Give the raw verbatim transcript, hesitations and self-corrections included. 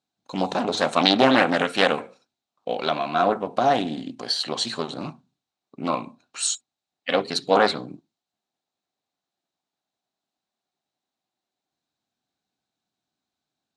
como tal, o sea, familia me me refiero, o la mamá o el papá y, pues, los hijos, ¿no? No, pues, creo que es por eso.